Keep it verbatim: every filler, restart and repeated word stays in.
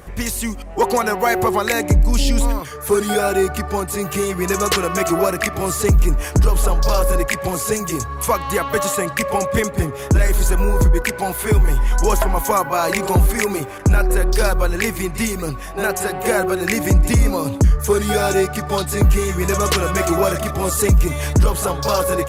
P-suit, walk on the right path and leg in good shoes. For the yard they keep on thinking, we never gonna make it, water keep on sinking. Drop some bars and they keep on singing. Fuck their bitches and keep on pimping. Life is a movie, we keep on filming. Watch from afar, but you gon' feel me. Not a god, but a living demon. Not a god, but a living demon. For the yard they keep on thinking, we never gonna make it, water keep on sinking. Drop some bars and they